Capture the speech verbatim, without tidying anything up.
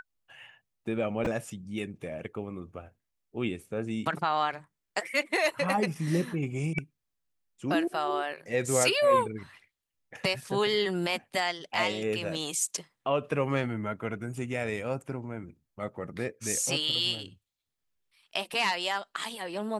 Te damos la siguiente, a ver cómo nos va. Uy, esta Por sí. favor. Ay, sí le pegué. Por Su favor. Sí, Edward Elric. The Full Metal A esa. Alchemist. Otro meme, me acordé enseguida de otro meme. Me acordé de otro meme. Sí. Es que había, ay, había un montón